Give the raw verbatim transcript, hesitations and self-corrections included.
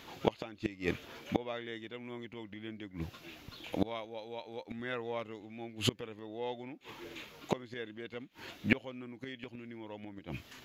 waxtaan ci yéen boobaak léegi itam noo ngi toog di leen déglu waa wa maire woote moom sous-préfet woogunu commissaire bi itam joxoon nañu kayit jox nu numéro moom itam